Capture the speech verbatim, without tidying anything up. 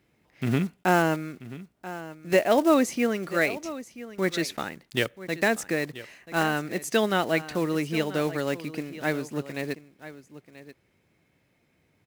Mm-hmm. Um, mm-hmm. Um, the elbow is healing great, is healing which great, is fine. Yep. Like that's good. Yep. Like that's um, good. It's still not like totally um, healed over. Like, like you can. I was looking at it. I was looking at it.